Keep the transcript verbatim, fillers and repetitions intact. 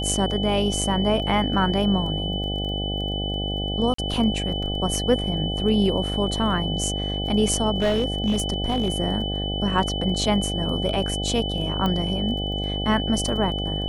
Saturday, Sunday and Monday morning. Lord Cantrip was with him three or four times, and he saw both Mister Palliser, who had been Chancellor of the Exchequer under him, and Mister Ratler.